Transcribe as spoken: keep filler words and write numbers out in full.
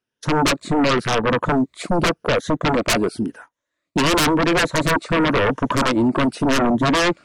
선박 침몰 사고로 큰 충격과 슬픔에 빠졌습니다. 이번 안보리가 사상 처음으로 북한의 인권 침해 문제를